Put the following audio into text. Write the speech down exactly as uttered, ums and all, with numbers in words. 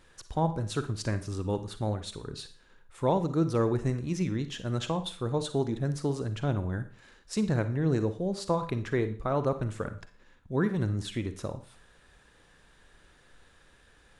Its pomp and circumstances about the smaller stores. For all the goods are within easy reach, and the shops for household utensils and chinaware seem to have nearly the whole stock in trade piled up in front, or even in the street itself.